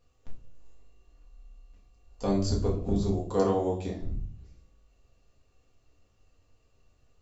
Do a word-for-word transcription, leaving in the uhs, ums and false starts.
танцы под музыку караоке